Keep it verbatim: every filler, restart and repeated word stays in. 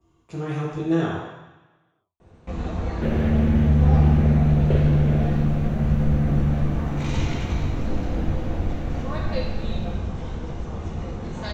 Can I help him now?